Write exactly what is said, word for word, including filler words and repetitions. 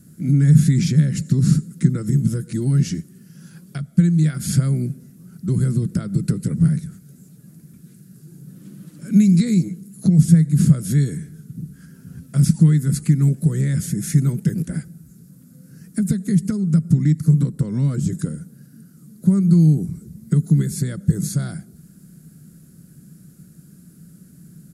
nesse gesto que nós vimos aqui hoje, a premiação do resultado do teu trabalho. Ninguém consegue fazer as coisas que não conhece se não tentar. Essa questão da política odontológica, quando eu comecei a pensar,